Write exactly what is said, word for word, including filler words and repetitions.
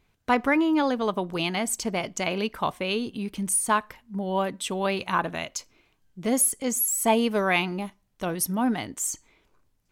By bringing a level of awareness to that daily coffee, you can suck more joy out of it. This is savoring those moments.